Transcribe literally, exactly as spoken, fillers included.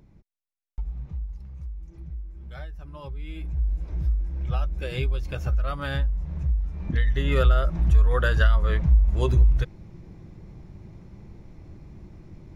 guys हम लोग अभी रात का एक बज का सत्रह में दिल्ली वाला जो रोड है जहाँ पे बोध घूमते